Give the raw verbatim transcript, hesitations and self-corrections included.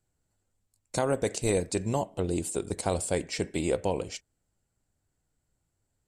Kara Bekir did not believe that the caliphate should be abolished.